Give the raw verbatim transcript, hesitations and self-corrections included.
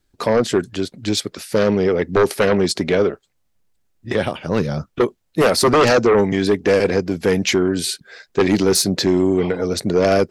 concert just just with the family, like both families together. Yeah, hell yeah. So, yeah, so they had their own music. Dad had the Ventures that he listened to, and I listened to that.